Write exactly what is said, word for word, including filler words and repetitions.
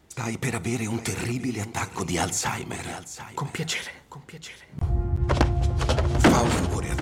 Stai per avere un terribile attacco di Alzheimer. Con piacere, con piacere. Fa un favore a